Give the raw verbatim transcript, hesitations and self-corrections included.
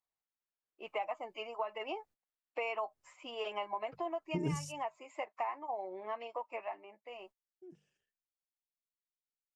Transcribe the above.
y te haga sentir igual de bien. Pero si en el momento uno tiene a alguien así cercano o un amigo que realmente